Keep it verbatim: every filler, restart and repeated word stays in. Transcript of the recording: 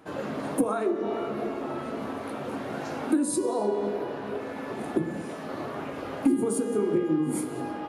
by pessoal, e você também, Lu.